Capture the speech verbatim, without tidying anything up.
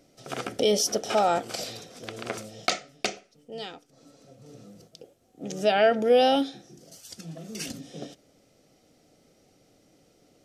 is the park. Now, Barbara